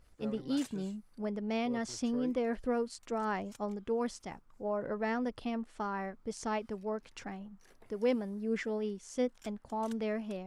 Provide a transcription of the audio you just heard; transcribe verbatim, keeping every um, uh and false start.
In the evening, when the men are singing their throats dry on the doorstep or around the campfire beside the work train, the women usually sit and comb their hair.